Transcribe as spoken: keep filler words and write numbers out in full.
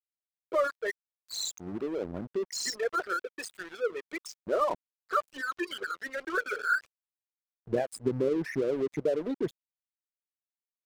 Perfect. Strudel Olympics? You never heard of the Strudel Olympics? No. Have you been living under a lurk? That's the Mo Show, which about a week or so.